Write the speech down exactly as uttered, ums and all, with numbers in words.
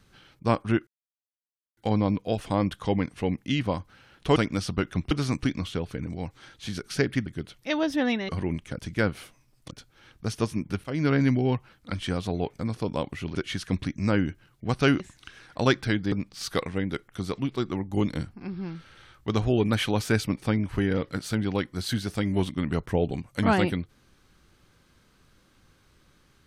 that route on an offhand comment from Eva. Todd thinking this about completely doesn't bleat herself anymore. She's accepted the good. It was really nice. Her own kit to give. But this doesn't define her anymore, and she has a lot. And I thought that was really that she's complete now. Without, yes. I liked how they didn't skirt around it because it looked like they were going to. Mm-hmm. With the whole initial assessment thing, where it sounded like the Susie thing wasn't going to be a problem, and right. you're thinking,